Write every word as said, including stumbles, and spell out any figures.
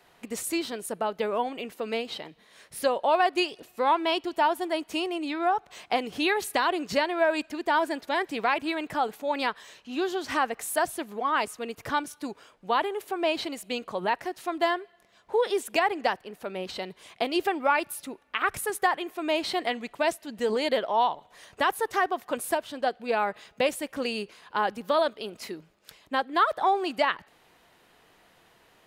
decisions about their own information. So already from May two thousand eighteen in Europe, and here starting January two thousand twenty, right here in California, users have excessive rights when it comes to what information is being collected from them, who is getting that information, and even rights to access that information and request to delete it all. That's the type of conception that we are basically uh, developed into. Now, not only that,